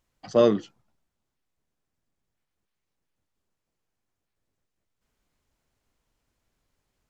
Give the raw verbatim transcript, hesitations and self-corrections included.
حصلش.